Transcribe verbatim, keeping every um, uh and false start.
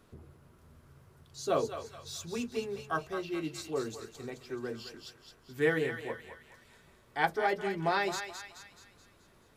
So, sweeping arpeggiated slurs that connect your registers. Very important. After I do my